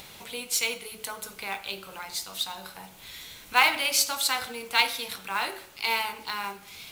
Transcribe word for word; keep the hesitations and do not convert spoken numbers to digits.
Complete C drie Total Care Ecolite stofzuiger. Wij hebben deze stofzuiger nu een tijdje in gebruik en uh,